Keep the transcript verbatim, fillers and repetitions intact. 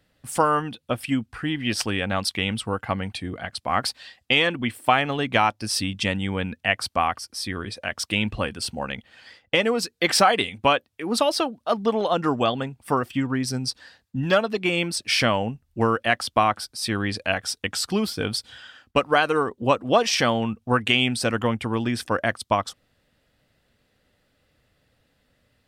confirmed a few previously announced games were coming to Xbox, and we finally got to see genuine Xbox Series X gameplay this morning. And it was exciting, but it was also a little underwhelming for a few reasons. None of the games shown were Xbox Series X exclusives, but rather what was shown were games that are going to release for Xbox